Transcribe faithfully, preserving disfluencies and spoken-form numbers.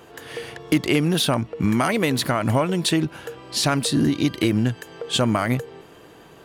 Et emne, som mange mennesker har en holdning til, samtidig et emne, som mange